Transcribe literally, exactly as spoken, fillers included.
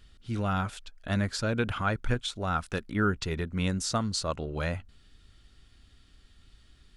He laughed, an excited, high-pitched laugh that irritated me in some subtle way.